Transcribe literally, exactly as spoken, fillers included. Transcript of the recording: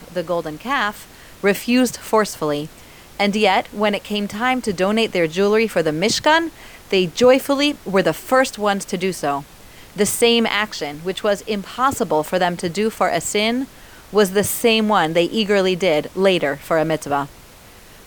the golden calf, refused forcefully. And yet, when it came time to donate their jewelry for the Mishkan, they joyfully were the first ones to do so. The same action, which was impossible for them to do for a sin, was the same one they eagerly did later for a mitzvah.